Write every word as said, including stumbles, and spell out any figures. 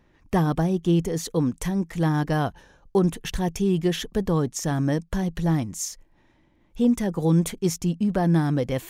Dabei geht es um Tanklager und strategisch bedeutsame Pipelines. Hintergrund ist die Übernahme der